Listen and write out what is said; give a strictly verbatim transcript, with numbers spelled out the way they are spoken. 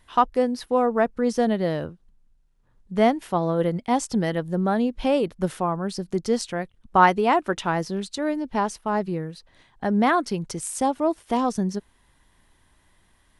Hopkins for representative. Then followed an estimate of the money paid the farmers of the district by the advertisers during the past five years, amounting to several thousands of